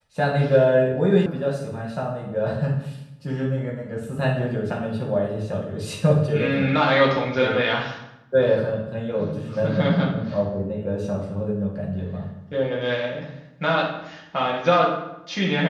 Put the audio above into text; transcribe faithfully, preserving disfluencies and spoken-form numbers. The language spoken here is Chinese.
像那个，我以为比较喜欢上那个，就是那个那个四三九九上面去玩一些小游戏，我觉得嗯，那很有童真的呀。对，很很有，就是能能能找回那个小时候的那种感觉嘛。对对对，那啊，你知道去年